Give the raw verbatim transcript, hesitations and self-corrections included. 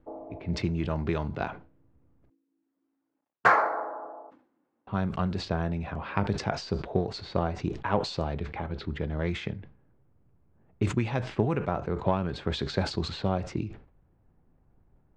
It continued on beyond that. Time understanding how habitats support society outside of capital generation. If we had thought about the requirements for a successful society,